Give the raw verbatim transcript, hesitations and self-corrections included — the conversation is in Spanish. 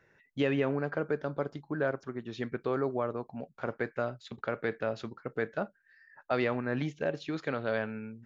Y había una carpeta en particular, porque yo siempre todo lo guardo como carpeta, subcarpeta, subcarpeta. Había una lista de archivos que no se habían